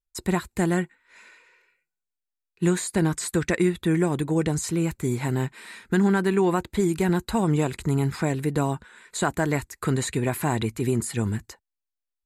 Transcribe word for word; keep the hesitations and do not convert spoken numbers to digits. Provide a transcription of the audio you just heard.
spratt eller... Lusten att störta ut ur ladugården slet i henne, men hon hade lovat pigan att ta mjölkningen själv idag så att Alette kunde skura färdigt i vindsrummet.